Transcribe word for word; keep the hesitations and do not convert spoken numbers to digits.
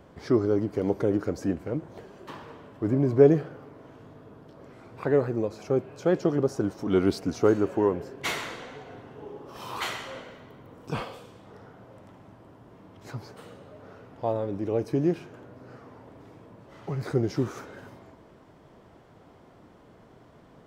شوف ده اجيب كام؟ ممكن اجيب خمسين فاهم؟ ودي بالنسبه لي حاجه الوحيده اللي ناقصه شويه شويه شغل بس للريست شويه للفور ارمز. خمسه هنعمل دي لغايه فيلير وندخل نشوف